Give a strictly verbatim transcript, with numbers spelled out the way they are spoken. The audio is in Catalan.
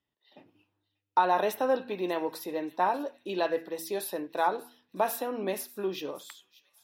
A la resta del Pirineu occidental i la Depressió Central va ser un mes plujós.